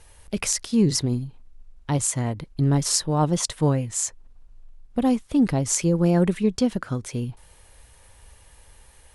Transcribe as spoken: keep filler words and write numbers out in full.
"Excuse me," I said in my suavest voice, "but I think I see a way out of your difficulty."